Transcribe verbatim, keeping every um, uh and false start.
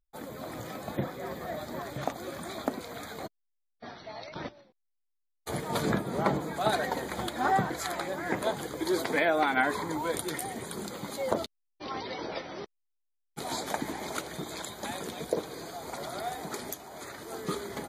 We just bail on our canoe.